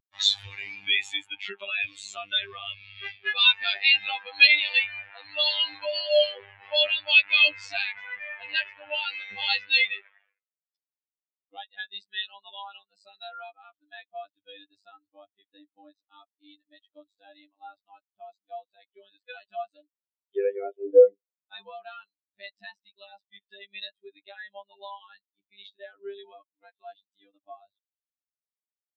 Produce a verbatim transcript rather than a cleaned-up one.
This is the Triple M Sunday Run. Barker hands it off immediately. A long ball. Ball done by Goldsack. And that's the one the Pies needed. Great to have this man on the line on the Sunday Rub after the Magpies defeated the Suns by fifteen points up in Metricon Stadium last night. Tyson Goldsack joins us. G'day, Tyson. G'day, guys. How you doing? Hey, well done. Fantastic last fifteen minutes with the game on the line. You finished it out really well. Congratulations to you and the Pies.